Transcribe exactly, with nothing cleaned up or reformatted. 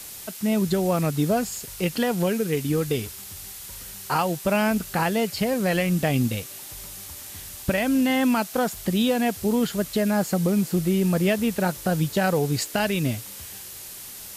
ને ઉજવવાનો દિવસ એટલે વર્લ્ડ રેડિયો ડે. આ ઉપરાંત કાલે છે વેલેન્ટાઇન ડે. પ્રેમને માત્ર સ્ત્રી અને પુરુષ વચ્ચેના સંબંધ સુધી મર્યાદિત રાખતા વિચારો વિસ્તારીને